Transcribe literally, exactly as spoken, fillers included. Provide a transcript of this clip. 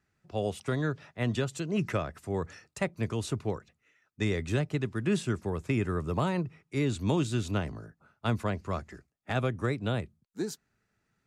Paul Stringer and Justin Eacock for technical support. The executive producer for Theater of the Mind is Moses Neimer. I'm Frank Proctor. Have a great night. This